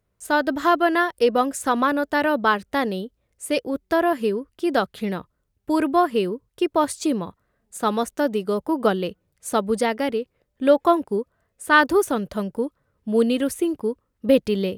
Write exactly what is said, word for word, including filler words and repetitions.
ସଦ୍‌ଭାବନା ଏବଂ ସମାନତାର ବାର୍ତ୍ତା ନେଇ ସେ ଉତ୍ତର ହେଉ କି ଦକ୍ଷିଣ, ପୂର୍ବ ହେଉ କି ପଶ୍ଚିମ, ସମସ୍ତ ଦିଗକୁ ଗଲେ, ସବୁ ଜାଗାରେ ଲୋକଙ୍କୁ, ସାଧୁସନ୍ଥଙ୍କୁ, ମୁନିଋଷିଙ୍କୁ ଭେଟିଲେ ।